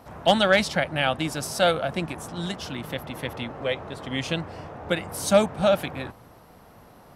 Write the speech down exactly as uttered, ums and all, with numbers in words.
On the racetrack now, these are so, I think it's literally fifty fifty weight distribution, but it's so perfect.